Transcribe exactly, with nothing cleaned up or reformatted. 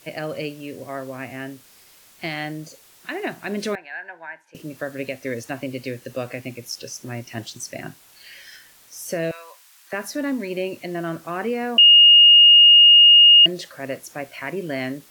L A U R Y N. And I don't know. I'm enjoying it. I don't know why it's taking me forever to get through. It's nothing to do with the book. I think it's just my attention span. So that's what I'm reading. And then on audio, End Credits by Patty Lynn.